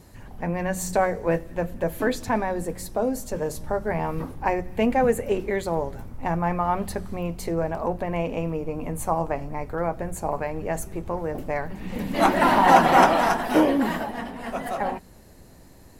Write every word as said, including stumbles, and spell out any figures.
I'm going to start with the, the first time I was exposed to this program. I think I was eight years old, and my mom took me to an open A A meeting in Solvang. I grew up in Solvang. Yes, people live there. um,